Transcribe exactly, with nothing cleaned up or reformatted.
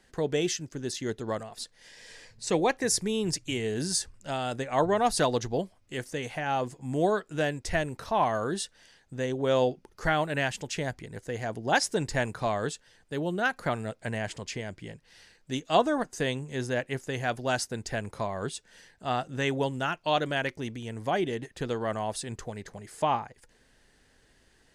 probation for this year at the runoffs. So what this means is uh, they are runoffs eligible. If they have more than ten cars, they will crown a national champion. If they have less than ten cars, they will not crown a, a national champion. The other thing is that if they have less than ten cars, uh, they will not automatically be invited to the runoffs in twenty twenty-five.